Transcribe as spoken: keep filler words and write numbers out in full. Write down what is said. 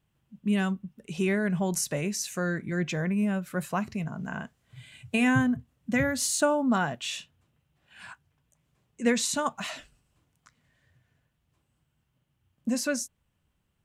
you know, here and hold space for your journey of reflecting on that. And there's so much, there's so, this was